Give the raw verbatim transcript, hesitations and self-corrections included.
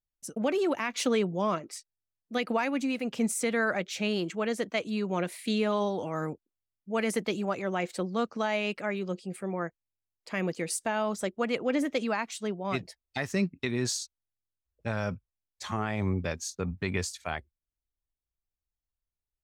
what do you actually want? Like, why would you even consider a change? What is it that you want to feel, or what is it that you want your life to look like? Are you looking for more time with your spouse? Like, what it, what is it that you actually want? It, I think it is uh, time that's the biggest factor.